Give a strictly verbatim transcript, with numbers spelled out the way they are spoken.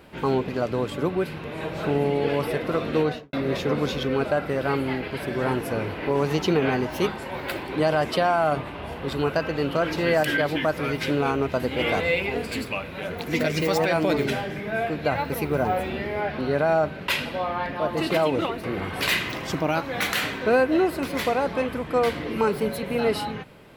Am oprit la două șuruburi, cu o sectură cu două șuruburi și jumătate eram cu siguranță. O zecime mi-a lipsit, iar acea jumătate de întoarcere aș fi avut patru zecimi la nota de plecare. Adică ați fost pe podium? Da, cu siguranță. Era poate și aur. Supărat? Nu sunt supărat pentru că m-am simțit bine și